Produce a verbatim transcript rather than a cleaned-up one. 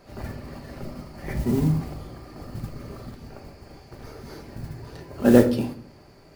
Olha aqui.